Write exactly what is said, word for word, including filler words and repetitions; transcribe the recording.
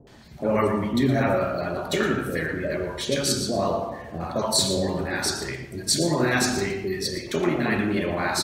However, we do have a, an alternative therapy that works just as well uh, called smorelin acetate. And smorelin acetate is a twenty-nine amino acid